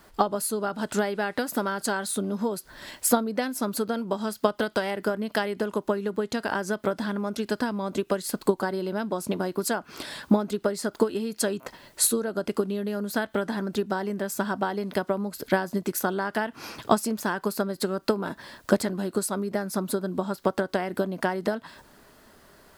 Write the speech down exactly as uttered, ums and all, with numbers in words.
अब शोभा भट्टराईबाट समाचार सुन्नुहोस्। संविधान संशोधन बहस पत्र तयार गर्ने कार्यदलको पहिलो बैठक आज प्रधानमन्त्री तथा मन्त्री परिषदको कार्यालयमा बस्ने भएको छ। मन्त्री परिषदको यही चैत सोह्र गतेको निर्णय अनुसार प्रधानमन्त्री बालेन्द्र शाह बालेनका प्रमुख राजनीतिक सल्लाहकार असीम शाहको संयोजकत्वमा गठन भएको संविधान संशोधन बहस पत्र तयार गर्ने कार्यदल